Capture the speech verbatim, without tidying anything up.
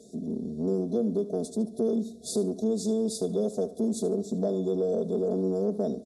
ningún de constructores, se lucreze, se dea facturi, să luăm și banii de la, de la Uniunea Europeană.